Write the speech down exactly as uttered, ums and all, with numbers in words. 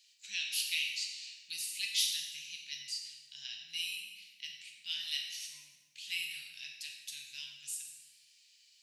crouch gait with flexion at the hip and uh, knee and bilateral planar adductor valgus.